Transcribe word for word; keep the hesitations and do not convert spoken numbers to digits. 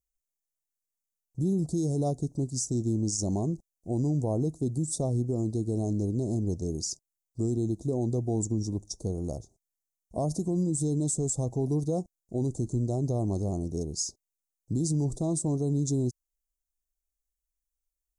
Bir ülkeyi helak etmek istediğimiz zaman onun varlık ve güç sahibi önde gelenlerine emrederiz. Böylelikle onda bozgunculuk çıkarırlar. Artık onun üzerine söz hak olur da onu kökünden darmadağın ederiz. Biz Nuh'tan sonra nice